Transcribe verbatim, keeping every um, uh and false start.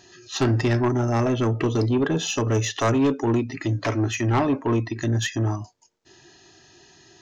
Santiago Nadal és autor de llibres sobre història, política internacional i política nacional.